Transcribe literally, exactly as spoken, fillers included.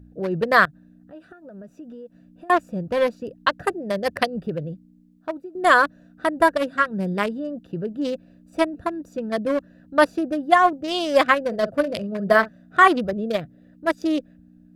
ꯑꯣꯏꯕꯅ ꯑꯩꯍꯥꯛꯅ ꯃꯁꯤꯒꯤ ꯍꯦꯜꯊ ꯁꯦꯟꯇꯔ ꯑꯁꯤ ꯑꯈꯟꯅꯅ ꯈꯟꯈꯤꯕꯅꯤ꯫ ꯍꯧꯖꯤꯛꯅ ꯍꯟꯗꯛ ꯑꯩꯍꯥꯛꯅ ꯂꯥꯌꯦꯡꯈꯤꯕꯒꯤ ꯁꯦꯟꯐꯝꯁꯤꯡ ꯑꯗꯨ ꯃꯁꯤꯗ ꯌꯥꯎꯗꯦ ꯍꯥꯏꯅ ꯅꯈꯣꯏꯅ ꯑꯩꯉꯣꯟꯗ ꯍꯥꯏꯔꯤꯕꯅꯤꯅꯦ? ꯃꯁꯤ